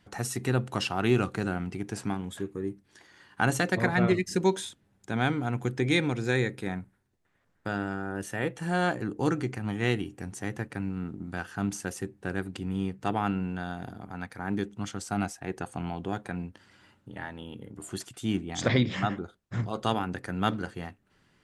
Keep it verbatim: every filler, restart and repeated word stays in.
تحس كده بقشعريرة كده لما تيجي تسمع الموسيقى دي. انا ساعتها كان اه عندي فعلا. اكس بوكس. تمام، انا كنت جيمر زيك يعني. فساعتها الأورج كان غالي، كان ساعتها كان بخمسة ستة آلاف جنيه طبعا. آه، أنا كان عندي اتناشر سنة ساعتها، فالموضوع كان يعني بفلوس كتير، يعني مستحيل. مبلغ. اه طبعا ده كان مبلغ يعني.